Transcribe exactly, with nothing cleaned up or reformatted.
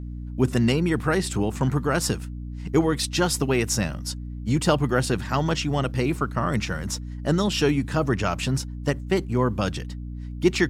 with the Name Your Price tool from Progressive. It works just the way it sounds. You tell Progressive how much you want to pay for car insurance, and they'll show you coverage options that fit your budget. Get your